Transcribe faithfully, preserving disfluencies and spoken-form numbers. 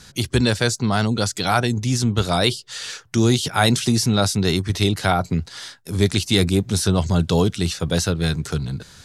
Ich bin der festen Meinung, dass gerade in diesem Bereich durch Einfließen lassen der Epithelkarten wirklich die Ergebnisse nochmal deutlich verbessert werden können.